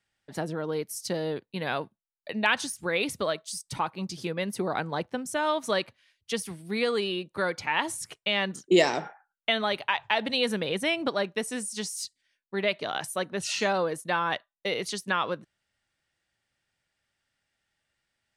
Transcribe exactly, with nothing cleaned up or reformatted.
as it relates to, you know, not just race, but like just talking to humans who are unlike themselves, like just really grotesque. And yeah. And like, I, Ebony is amazing, but like, this is just ridiculous. Like this show is not, it's just not what